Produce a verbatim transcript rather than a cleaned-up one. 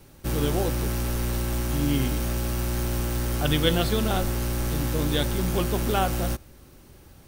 de votos. Y a nivel nacional, en donde aquí en Puerto Plata